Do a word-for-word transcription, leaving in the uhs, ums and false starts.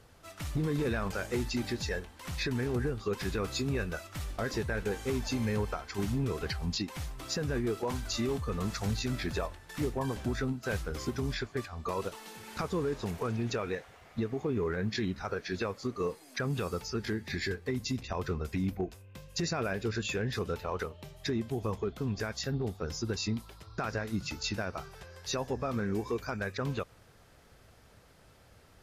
因为叶亮在 A G 之前是没有任何执教经验的，而且带队 A G 没有打出应有的成绩。现在月光极有可能重新执教，月光的呼声在粉丝中是非常高的。他作为总冠军教练，也不会有人质疑他的执教资格。张角的辞职只是 A G 调整的第一步，接下来就是选手的调整，这一部分会更加牵动粉丝的心，大家一起期待吧。小伙伴们如何看待张角？